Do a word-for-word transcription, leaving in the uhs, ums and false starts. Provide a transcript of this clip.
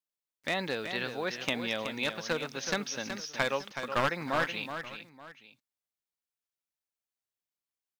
Vando did a voice cameo in the episode of The Simpsons titled Regarding Margie.